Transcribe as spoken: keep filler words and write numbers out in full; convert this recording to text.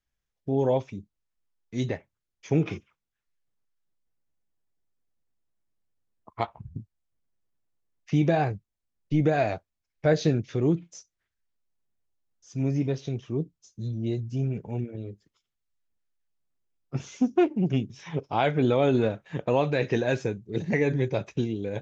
خرافي. ايه ده؟ مش ممكن. ح- في بقى في بقى باشن فروت، سموزي باشن فروت. يا دين امي. عارف اللي هو ال- ردعة الاسد والحاجات بتاعت ال...